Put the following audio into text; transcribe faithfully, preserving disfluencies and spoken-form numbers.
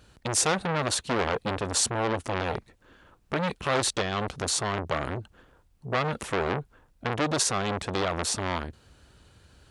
Insert another skewer into the small of the leg. Bring it close down to the side bone, run it through, and do the same to the other side.